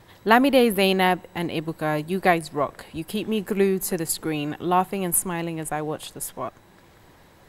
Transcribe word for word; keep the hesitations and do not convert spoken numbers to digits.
Lamide, Zainab and Ebuka, you guys rock. You keep me glued to the screen, laughing and smiling as I watch the swap.